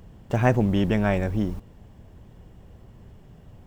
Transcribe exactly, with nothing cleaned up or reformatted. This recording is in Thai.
จะให้ผมบีบยังไงนะพี่